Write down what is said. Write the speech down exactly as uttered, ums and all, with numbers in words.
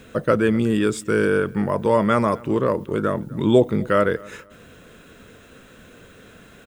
Academie este a doua mea natură, al doilea loc în care